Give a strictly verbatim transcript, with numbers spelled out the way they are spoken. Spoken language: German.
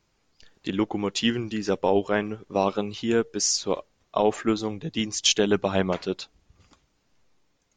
Die Lokomotiven dieser Baureihen waren hier bis zur Auflösung der Dienststelle beheimatet.